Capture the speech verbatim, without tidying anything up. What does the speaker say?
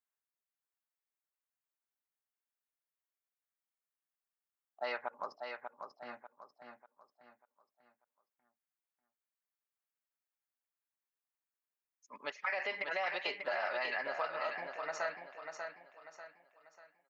أيوه فاهم قصدك، أيوه فاهم قصدك، أيوه فاهم قصدك، أيوه فاهم قصدك، أيوه فاهم قصدك، أيوه فاهم قصدك، إمم، إمم. مش حاجة تبني عليها بيت يعني لأن فؤاد من الآراء ممكن مثلًا ممكن مثلًا ممكن مثلًا ممكن مثلًا